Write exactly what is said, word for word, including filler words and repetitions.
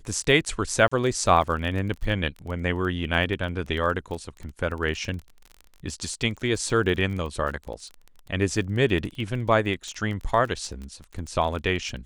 The states were severally sovereign and independent when they were united under the Articles of Confederation, is distinctly asserted in those articles, and is admitted even by the extreme partisans of consolidation.